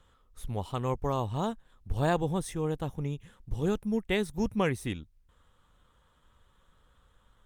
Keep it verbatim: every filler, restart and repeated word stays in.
শ্মশানৰ পৰা অহা ভয়াৱহ চিঞৰ এটা শুনি ভয়ত মোৰ তেজ গোট মাৰিছিল